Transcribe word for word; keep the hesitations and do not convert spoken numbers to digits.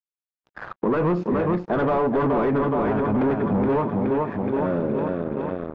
والله بص والله بص انا بقى برضه عايز برضه عايز اكمل لك الموضوع.